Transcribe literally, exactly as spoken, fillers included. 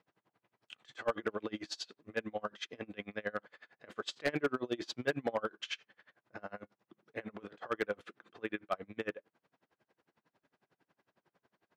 to target a release mid-March ending there. And for standard release mid-March, uh, and with a target of completed by mid